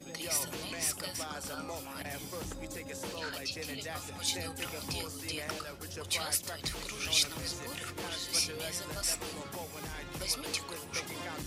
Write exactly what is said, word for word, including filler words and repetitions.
Участвовать в кружечном сборе, пользуясь запасным. Возьмите кружку.